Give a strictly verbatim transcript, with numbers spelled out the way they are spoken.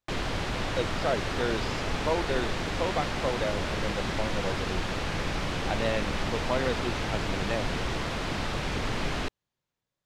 Like, sorry, there's pro, there's pro back, pro down, and then there's final resolution. And then, but final resolution hasn't been announced.